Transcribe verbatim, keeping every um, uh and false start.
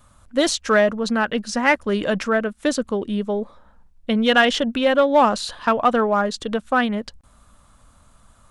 This dread was not exactly a dread of physical evil, and yet I should be at a loss how otherwise to define it.